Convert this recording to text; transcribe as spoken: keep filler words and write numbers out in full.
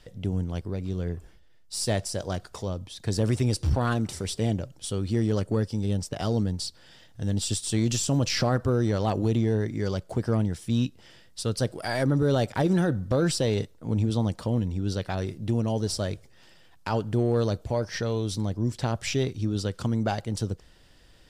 doing like regular sets at like clubs, because everything is primed for stand-up. So here you're like working against the elements, and then it's just, so you're just so much sharper, you're a lot wittier, you're like quicker on your feet. So it's like, I remember like, I even heard Burr say it when he was on like Conan. He was like out doing all this like outdoor like park shows and like rooftop shit. He was like coming back into the